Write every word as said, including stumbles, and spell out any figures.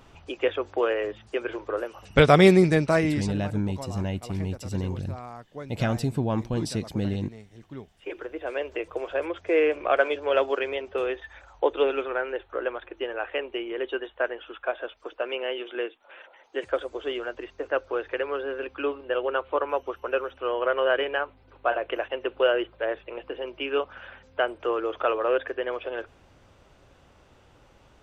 y que eso pues siempre es un problema. Pero también intentáis between eleven meters and eighteen meters in England, accounting for one point six million. Sí, precisamente. Como sabemos que ahora mismo el aburrimiento es otro de los grandes problemas que tiene la gente, y el hecho de estar en sus casas pues también a ellos les les causa pues oye una tristeza, pues queremos desde el club de alguna forma pues poner nuestro grano de arena para que la gente pueda distraerse. En este sentido, tanto los colaboradores que tenemos en el